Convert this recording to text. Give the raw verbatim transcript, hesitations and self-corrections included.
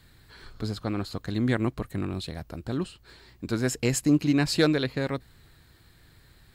pues es cuando nos toca el invierno porque no nos llega tanta luz. Entonces, esta inclinación del eje de rotación